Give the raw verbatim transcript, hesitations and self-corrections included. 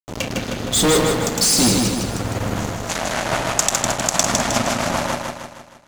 So see